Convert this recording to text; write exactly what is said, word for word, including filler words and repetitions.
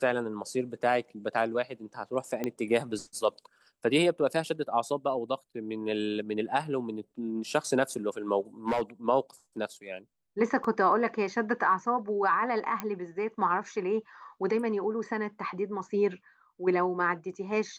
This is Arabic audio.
فعلا المصير بتاعك بتاع الواحد انت هتروح في أي اتجاه بالظبط. فدي هي بتبقى فيها شدة أعصاب بقى وضغط من ال... من الأهل ومن الشخص نفسه اللي هو في المو... الموقف نفسه يعني. لسه كنت اقول لك هي شدة اعصاب وعلى الاهل بالذات، معرفش ليه، ودايما يقولوا سنة تحديد مصير ولو ما عديتيهاش